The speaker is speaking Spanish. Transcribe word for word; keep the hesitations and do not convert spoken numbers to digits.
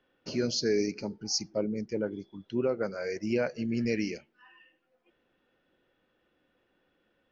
En la región se dedican principalmente a la agricultura, ganadería y minería.